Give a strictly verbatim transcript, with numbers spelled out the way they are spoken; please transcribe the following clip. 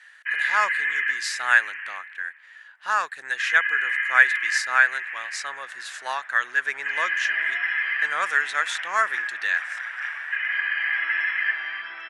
And how can you be silent, Doctor? How can the shepherd of Christ be silent while some of his flock are living in luxury and others are starving to death?